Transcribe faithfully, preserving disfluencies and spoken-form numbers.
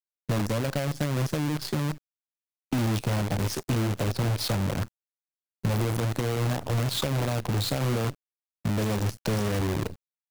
volteo la cabeza en esa dirección y que me parece, y me parece una sombra. No digo que una, una sombra cruzando del, este, del,